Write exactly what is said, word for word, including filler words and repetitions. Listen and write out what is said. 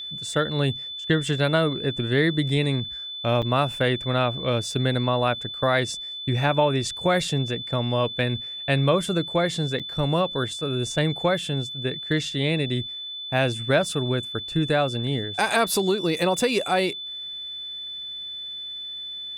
Certainly, scriptures, I know at the very beginning of my faith, when I uh, submitted my life to Christ, you have all these questions that come up, and, and most of the questions that come up are the same questions that Christianity has wrestled with for two thousand years. Absolutely. And I'll tell you, I